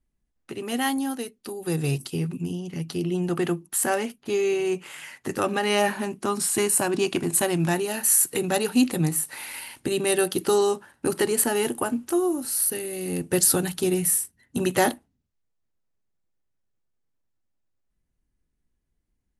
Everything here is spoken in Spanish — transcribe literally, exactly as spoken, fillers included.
Primer año de tu bebé, que mira, qué lindo, pero sabes que de todas maneras entonces habría que pensar en varias, en varios ítems. Primero que todo, me gustaría saber cuántas personas quieres invitar.